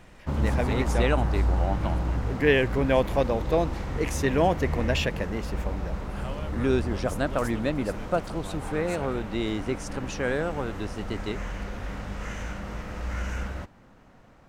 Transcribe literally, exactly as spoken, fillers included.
C'est excellente et qu'on va entendre. Qu'on est en train d'entendre, excellente et qu'on a chaque année, c'est formidable. Le jardin par lui-même, il n'a pas trop souffert des extrêmes chaleurs de cet été.